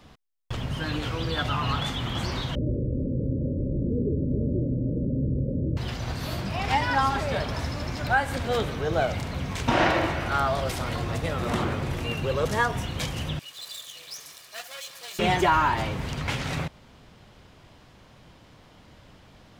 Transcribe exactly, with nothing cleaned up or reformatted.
سامعوا يا طعام. And Austin. I suppose Willow. Oh, what was on him? I can't remember. Willow Pelt? She died.